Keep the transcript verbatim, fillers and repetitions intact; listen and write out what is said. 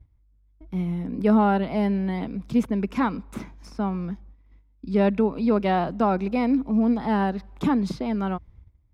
Jag har en kristen bekant som gör yoga dagligen. Och hon är kanske en av de